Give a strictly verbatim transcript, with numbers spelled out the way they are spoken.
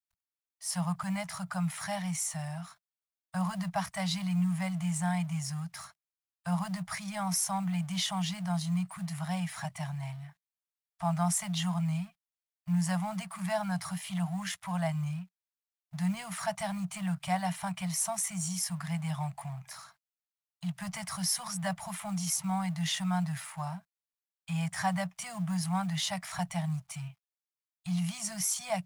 Se reconnaître comme frères et sœurs, heureux de partager les nouvelles des uns et des autres, heureux de prier ensemble et d'échanger dans une écoute vraie et fraternelle. Pendant cette journée, nous avons découvert notre fil rouge pour l'année, donné aux fraternités locales afin qu'elles s'en saisissent au gré des rencontres. Il peut être source d'approfondissement et de chemin de foi, et être adapté aux besoins de chaque fraternité. Il vise aussi à